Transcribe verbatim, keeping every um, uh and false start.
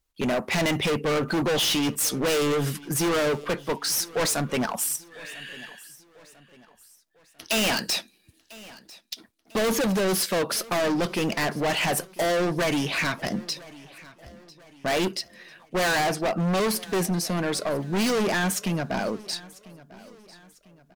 you know, pen and paper, Google Sheets, Wave, Xero, QuickBooks, or something else. And, and both of those folks are looking at what has already happened, right? Whereas what most business owners are really asking about